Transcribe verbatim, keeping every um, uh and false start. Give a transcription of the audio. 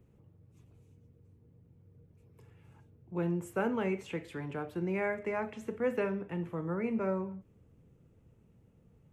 When sunlight strikes raindrops in the air, they act as a prism and form a rainbow.